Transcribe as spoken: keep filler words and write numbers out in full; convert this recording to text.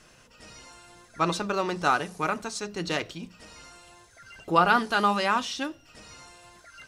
Vanno sempre ad aumentare. quarantasette Jackie, quarantanove Ash,